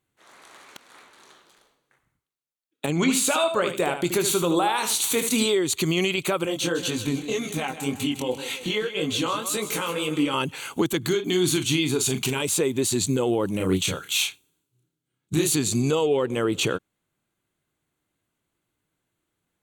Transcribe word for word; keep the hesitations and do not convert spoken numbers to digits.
And we celebrate that because for the last fifty years, Community Covenant Church has been impacting people here in Johnson County and beyond with the good news of Jesus. And can I say, this is no ordinary church. This is no ordinary church.